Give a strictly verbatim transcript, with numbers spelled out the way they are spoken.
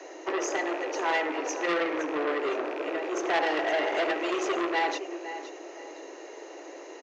percent of the time it's very rewarding. You know, he's got a, a, an amazing imagination.